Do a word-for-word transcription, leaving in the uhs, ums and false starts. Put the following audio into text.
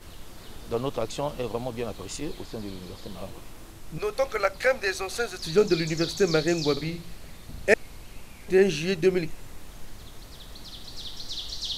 Donc notre action est vraiment bien appréciée au sein de l'université Maringouabi. Notons que la crème des anciens étudiants de l'université Maringouabi est un juillet deux mille